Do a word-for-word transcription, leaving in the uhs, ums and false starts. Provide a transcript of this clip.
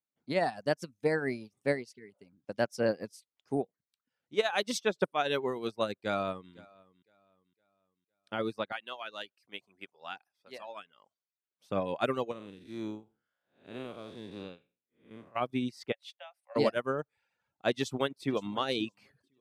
Yeah, that's a very, very scary thing, but that's a it's cool. Yeah, I just justified it where it was like, um, I was like, I know I like making people laugh. That's yeah. all I know. So I don't know what I'm gonna do. Ravi sketch stuff or yeah. whatever. I just went to a mic